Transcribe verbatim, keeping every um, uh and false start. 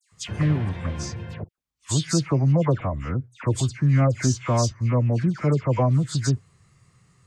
Unutmayın. Rusya Savunma Bakanlığı, Kapuskinler Test sahasında mobil kara tabanlı füze